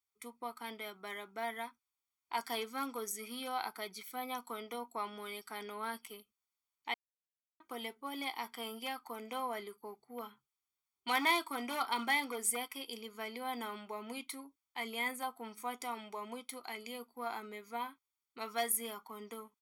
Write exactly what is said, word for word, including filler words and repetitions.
tupwa kando ya barabara, akaivaa ngozi hiyo akajifanya kondoo kwa muonekano wake. Polepole akaingia kondoo walikokuwa. Mwanae kondoo ambaye ngozi yake ilivaliwa na mbwa mwitu alianza kumfuata mbwa mwitu aliyekuwa amevaa mavazi ya kondoo.